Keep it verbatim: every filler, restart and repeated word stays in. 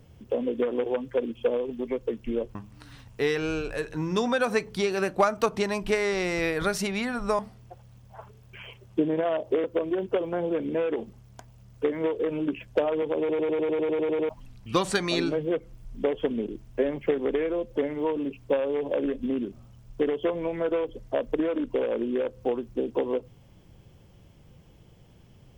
donde ya los bancarizados de respectivas. El, el números de de cuántos tienen que recibir, ¿no? Sí, mira, respondiente al mes de enero, tengo enlistados doce mil. doce mil. En febrero tengo listados a diez mil. Pero son números a priori todavía porque corresponden